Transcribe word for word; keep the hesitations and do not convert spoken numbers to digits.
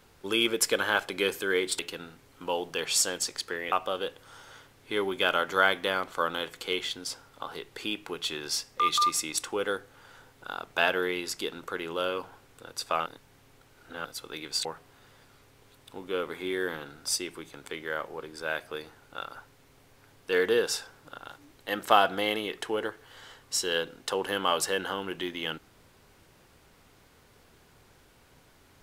believe it's going to have to go through H D. They can mold their Sense experience on top of it. Here we got our drag down for our notifications. I'll hit Peep, which is H T C's Twitter. Uh, battery's getting pretty low. That's fine. No, that's what they give us for. We'll go over here and see if we can figure out what exactly. Uh, there it is. Uh, M five Manny at Twitter said, told him I was heading home to do the un